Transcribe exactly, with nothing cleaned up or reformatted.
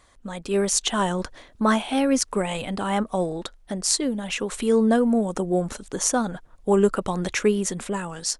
My dearest child, my hair is grey and I am old, and soon I shall feel no more the warmth of the sun, or look upon the trees and flowers.